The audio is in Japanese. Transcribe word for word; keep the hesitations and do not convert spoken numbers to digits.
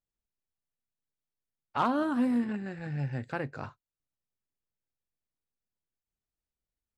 ああ、はいはいはいはいはいはい、彼か。